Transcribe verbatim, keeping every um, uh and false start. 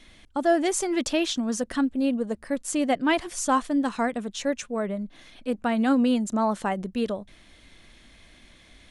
Although this invitation was accompanied with a curtsy that might have softened the heart of a churchwarden, it by no means mollified the beadle.